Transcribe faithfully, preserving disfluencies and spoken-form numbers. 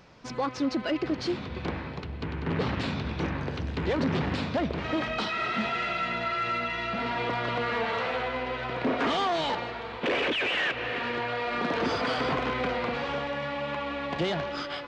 box నుంచి బయటకు వచ్చి జయ